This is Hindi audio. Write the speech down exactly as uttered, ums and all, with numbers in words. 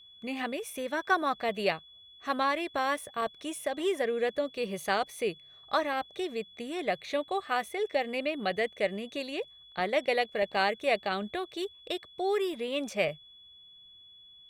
ने हमें सेवा का मौका दिया। हमारे पास आपकी सभी ज़रूरतों के हिसाब से और आपके वित्तीय लक्ष्यों को हासिल करने में मदद करने के लिए अलग अलग प्रकार के अकाउंटों की एक पूरी रेंज है।